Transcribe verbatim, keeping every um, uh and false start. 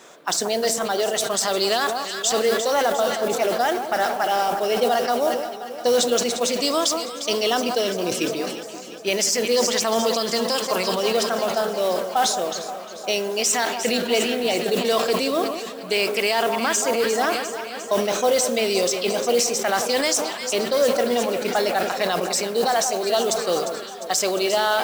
asumiendo esa mayor responsabilidad sobre toda la policía local para, para poder llevar a cabo todos los dispositivos en el ámbito del municipio. Y en ese sentido pues estamos muy contentos porque, como digo, estamos dando pasos en esa triple línea y triple objetivo de crear más seguridad con mejores medios y mejores instalaciones en todo el término municipal de Cartagena, porque sin duda la seguridad lo es todo. La seguridad